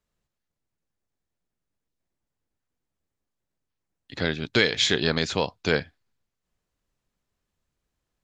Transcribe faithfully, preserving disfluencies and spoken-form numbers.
一开始就对，是也没错，对。